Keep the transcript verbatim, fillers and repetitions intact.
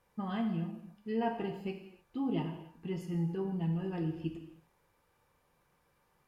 El mismo año, la prefectura presentó una nueva licitación.